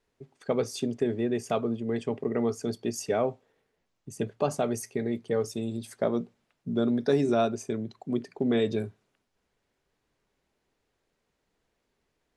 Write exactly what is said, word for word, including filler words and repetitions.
ficava assistindo T V, daí sábado de manhã tinha uma programação especial, e sempre passava esse Kenan e Kel, assim, e a gente ficava dando muita risada, assim, era muito, muita comédia.